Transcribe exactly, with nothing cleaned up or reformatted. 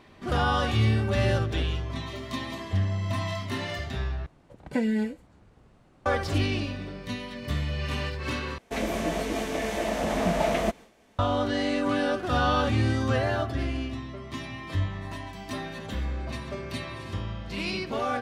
all you will be. Or tea. All they will call you will be. Deep or